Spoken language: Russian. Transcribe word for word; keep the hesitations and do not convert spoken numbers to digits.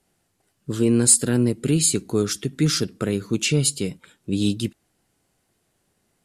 В иностранной прессе кое-что пишут про их участие в египетской операции.